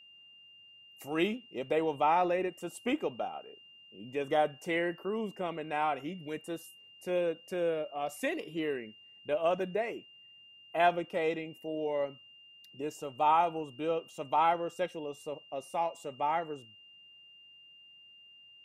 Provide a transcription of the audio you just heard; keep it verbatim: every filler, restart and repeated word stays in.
free if they were violated to speak about it. You just got Terry Crews coming out. He went to to to a Senate hearing the other day, advocating for this survivors bill, survivor sexual assault survivors